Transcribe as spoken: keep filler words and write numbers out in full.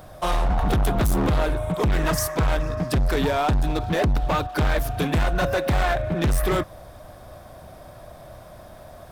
Но тебя спали, у меня в спальне. Детка, я одинок, мне это по кайфу. Ты не одна такая, не строй